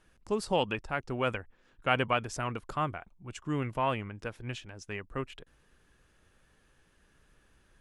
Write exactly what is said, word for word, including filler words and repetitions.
Close hauled, they tacked to weather, guided by the sound of combat, which grew in volume and definition as they approached it.